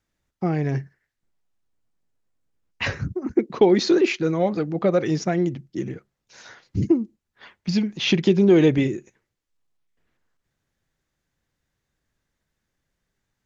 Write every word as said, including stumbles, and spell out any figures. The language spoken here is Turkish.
Aynen. Koysun işte, ne olacak? Bu kadar insan gidip geliyor. Bizim şirketin de öyle bir